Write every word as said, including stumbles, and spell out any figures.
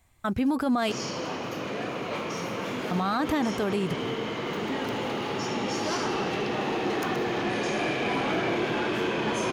അഭിമുഖമായി സമാധാനത്തോടെ ഇരുന്നു.